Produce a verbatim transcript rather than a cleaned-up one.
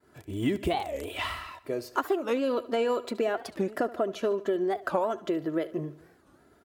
You carry. Because I think they, they ought to be able to pick up on children that can't do the written.